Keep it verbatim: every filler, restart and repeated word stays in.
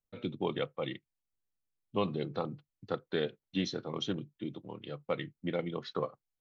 っていうところでやっぱり、飲んで歌、歌って人生楽しむっていうところに、やっぱり南の人は